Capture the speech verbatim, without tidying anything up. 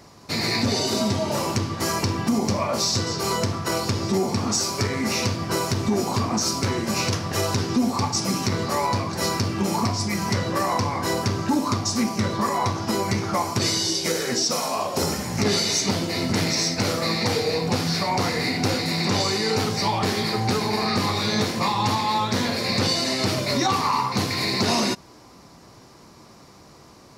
Du hast, du hast mich, du hast mich, du hast mich gefragt, du hast mich gefragt, du hast mich gefragt und ich hab nichts gesagt. Jetzt du bist der Tod und Scheide, treue Seite für alle Tage. Ja!